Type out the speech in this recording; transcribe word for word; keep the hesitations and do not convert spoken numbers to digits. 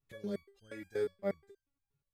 till I play Dead by